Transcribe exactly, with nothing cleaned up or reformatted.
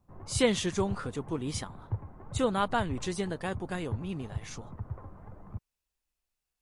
现实中可就不理想了。就拿伴侣之间的该不该有秘密来说，